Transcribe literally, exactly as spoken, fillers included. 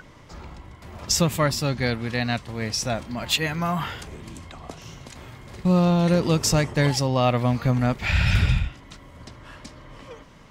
So far so good, we didn't have to waste that much ammo. But it looks like there's a lot of them coming up.